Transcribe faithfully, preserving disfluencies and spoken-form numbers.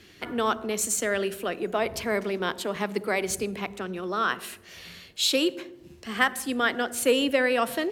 Not necessarily float your boat terribly much or have the greatest impact on your life. Sheep, perhaps you might not see very often.